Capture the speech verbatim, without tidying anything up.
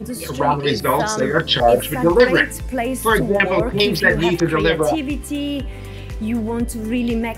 Around results, they are charged with delivering. For example, teams that need to deliver. You want to really make